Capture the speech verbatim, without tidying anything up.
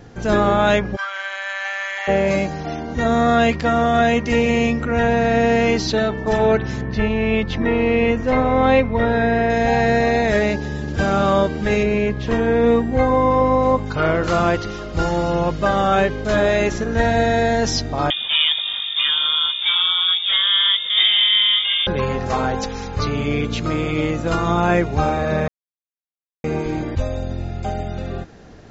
Thy way, thy guiding grace support. Teach me thy way, help me to walk aright, more by faith, less by light. Teach me thy way.